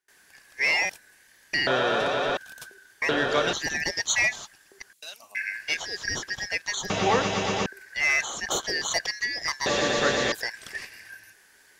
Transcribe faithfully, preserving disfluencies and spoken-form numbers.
Uh, so your gun is safe. If you finish connect this support, uh, switch to seventy and then